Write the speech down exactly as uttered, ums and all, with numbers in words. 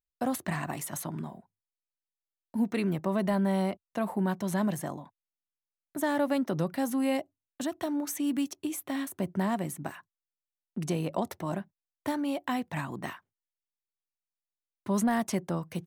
Rozprávaj sa so mnou. Úprimne povedané, trochu ma to zamrzelo. Zároveň to dokazuje, že tam musí byť istá spätná väzba. Kde je odpor, tam je aj pravda. Poznáte to, keď